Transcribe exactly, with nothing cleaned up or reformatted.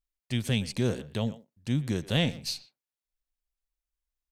do things good. Don't do good things.